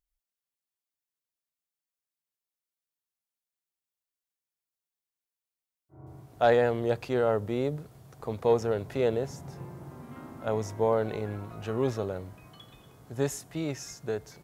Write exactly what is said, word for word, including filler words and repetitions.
I am Yakir Arbib, composer and pianist. I was born in Jerusalem. This piece that